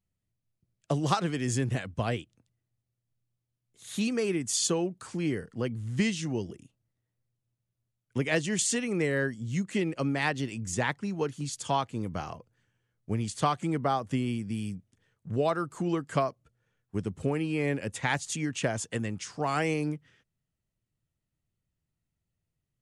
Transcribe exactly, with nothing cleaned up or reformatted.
a lot of it is in that bite. He made it so clear, like visually. Like as you're sitting there, you can imagine exactly what he's talking about when he's talking about the the water cooler cup with the pointy end attached to your chest and then trying